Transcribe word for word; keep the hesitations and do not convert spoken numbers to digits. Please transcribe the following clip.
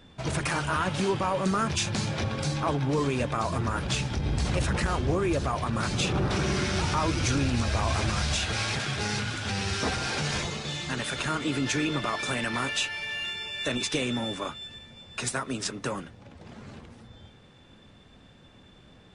If I can't argue about a match, I'll worry about a match. If I can't worry about a match, I'll dream about a match. And if I can't even dream about playing a match, then it's game over. Because that means I'm done.